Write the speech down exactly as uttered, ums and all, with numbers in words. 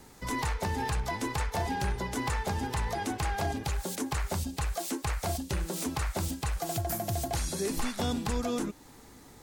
رفیقم برو